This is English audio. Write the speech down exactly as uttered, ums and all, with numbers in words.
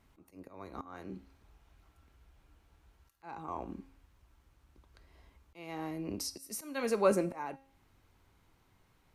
something going on at home. And sometimes it wasn't bad.